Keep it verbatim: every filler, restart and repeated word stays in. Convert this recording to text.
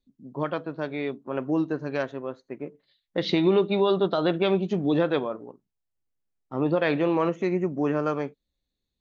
ঘটাতে থাকে, মানে বলতে থাকে আশেপাশ থেকে। তা সেগুলো কি বলতো, তাদেরকে আমি কিছু বোঝাতে পারবো না। আমি ধর একজন মানুষকে কিছু বোঝালাম,